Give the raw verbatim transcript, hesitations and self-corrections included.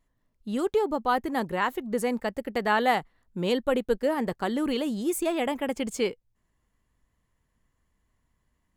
யூட்யூப பாத்து நான் graphic design கத்துக்கிட்டதால, மேல் படிப்புக்கு அந்த கல்லூரில ஈஸியா இடம் கிடைச்சிடுச்சு.